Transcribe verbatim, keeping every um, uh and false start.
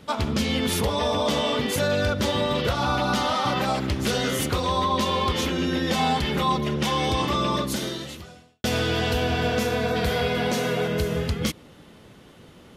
Nim słońce po dachach zeskoczy jak kot po nocy.